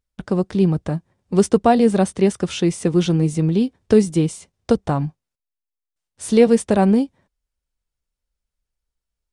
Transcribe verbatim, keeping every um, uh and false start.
климата, выступали из растрескавшейся выжженной земли то здесь, то там. С левой стороны